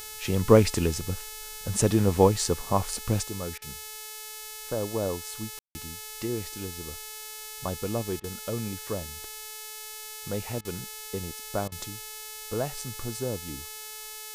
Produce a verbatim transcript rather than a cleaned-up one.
She embraced Elizabeth, and said in a voice of half-suppressed emotion, "Farewell, sweet lady, dearest Elizabeth, my beloved and only friend. May heaven, in its bounty, bless and preserve you,